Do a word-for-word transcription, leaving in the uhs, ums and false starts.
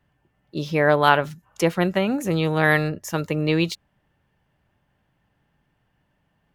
You hear a lot of different things and you learn something new each